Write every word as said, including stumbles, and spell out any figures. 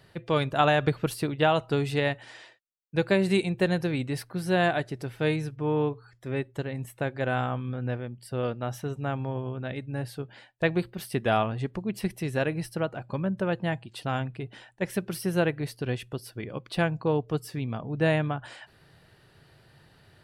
point, ale já bych prostě udělal to, že do každé internetové diskuze, ať je to Facebook, Twitter, Instagram, nevím co, na Seznamu, na iDnesu, tak bych prostě dal, že pokud se chceš zaregistrovat a komentovat nějaký články, tak se prostě zaregistruješ pod svojí občankou, pod svýma údajema.